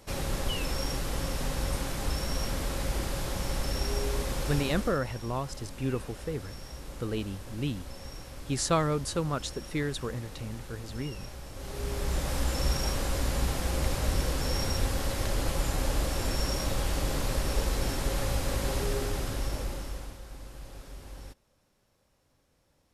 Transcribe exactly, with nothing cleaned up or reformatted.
When the emperor had lost his beautiful favorite, the Lady Li, he sorrowed so much that fears were entertained for his reason.